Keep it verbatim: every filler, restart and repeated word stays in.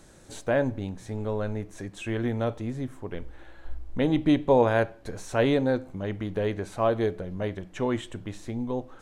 stand being single, and it's it's really not easy for them. Many people had a say in it. Maybe they decided, they made a choice to be single.